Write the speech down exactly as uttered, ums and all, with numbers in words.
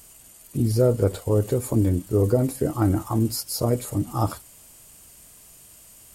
Dieser wird heute von den Bürgern für eine Amtszeit von acht